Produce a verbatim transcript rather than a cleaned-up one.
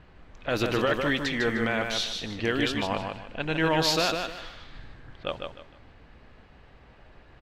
as a as directory, directory to your, to your maps in Garry's Mod, and then you're all set. So.